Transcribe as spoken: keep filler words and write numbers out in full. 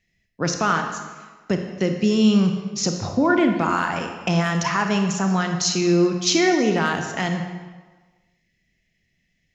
response. But the being supported by and having someone to cheerlead us and